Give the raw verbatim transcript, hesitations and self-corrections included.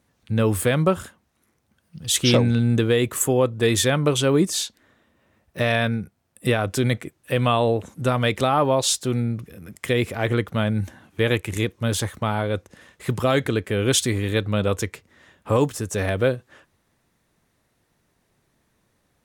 november. Misschien Zo. de week voor december, zoiets. En ja, toen ik eenmaal daarmee klaar was, toen kreeg eigenlijk mijn werkritme, zeg maar, het gebruikelijke, rustige ritme dat ik hoopte te hebben.